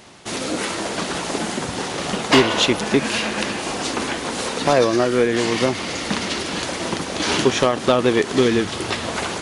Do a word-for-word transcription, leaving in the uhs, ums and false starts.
Bir çiftlik. Hayvanlar böylece burada bu şartlarda böyle